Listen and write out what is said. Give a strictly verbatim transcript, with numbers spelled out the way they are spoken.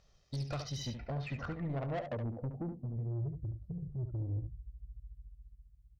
Il participe ensuite régulièrement à des concours organisés par Philippe Montgomery.